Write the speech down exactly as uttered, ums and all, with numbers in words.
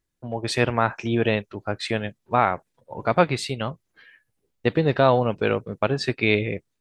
como que ser más libre en tus acciones. Va, o capaz que sí, ¿no? Depende de cada uno, pero me parece que